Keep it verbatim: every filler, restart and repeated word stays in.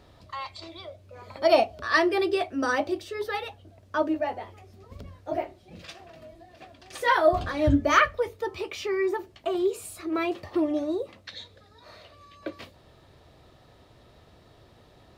I actually do. Okay, I'm gonna get my pictures right. I'll be right back. Okay. So, I am back with the pictures of Ace, my pony.